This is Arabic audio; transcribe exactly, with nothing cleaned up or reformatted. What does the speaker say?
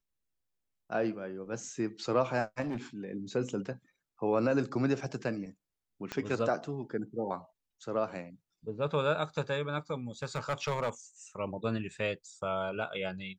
ايوه ايوه، بس بصراحه يعني في المسلسل ده هو نقل الكوميديا في حته تانية، والفكره بالظبط. بتاعته كانت روعه بصراحه يعني. بالظبط، هو ده اكتر تقريبا اكتر مسلسل خد شهرة في رمضان اللي فات، فلا يعني